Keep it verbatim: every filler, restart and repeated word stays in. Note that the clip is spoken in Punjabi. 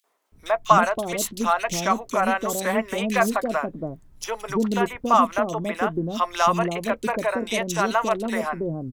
ਮੈਂ ਭਾਰਤ ਵਿੱਚ ਸਥਾਨਕ ਸ਼ਾਹੂਕਾਰਾਂ ਨੂੰ ਗ੍ਰਹਿਣ ਨਹੀਂ ਕਰ ਸਕਦਾ, ਜੋ ਮਨੁੱਖਤਾ ਦੀ ਭਾਵਨਾ ਤੋਂ ਬਿਨਾਂ ਹਮਲਾਵਰ ਇਕੱਤਰ ਕਰਨ ਦੀਆਂ ਚਾਲਾਂ ਵਰਤਦੇ ਹਨ।